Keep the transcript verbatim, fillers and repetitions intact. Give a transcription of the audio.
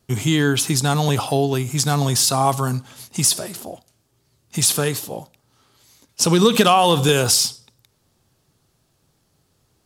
who hears. He's not only holy, he's not only sovereign, he's faithful. He's faithful. So we look at all of this.